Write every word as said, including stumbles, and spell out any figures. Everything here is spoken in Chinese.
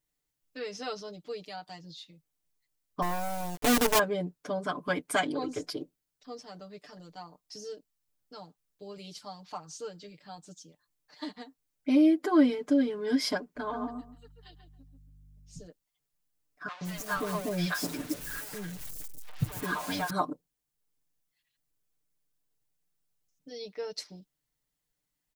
对，所以我说你不一定要带出去，哦，因为在外面通常会再有一通个镜。通常都会看得到，就是那种玻璃窗反射，你就可以看到自己了。诶，对耶，对耶，没有想到。是，好，然后我想一个，嗯，好，我想好了。是一个厨